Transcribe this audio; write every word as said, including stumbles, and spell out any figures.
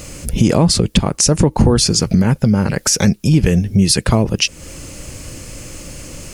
He also taught several courses of mathematics and even musicology.